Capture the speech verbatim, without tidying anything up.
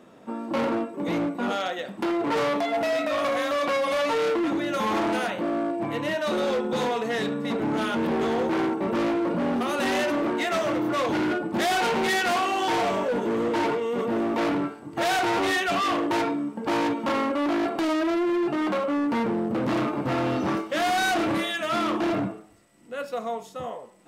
We, uh, yeah. We gonna have a party and do it all night. And then a little bald-headed people around the door. Holler at them, get on the floor. Tell them get on. Tell them get on. Tell them get on. That's the whole song.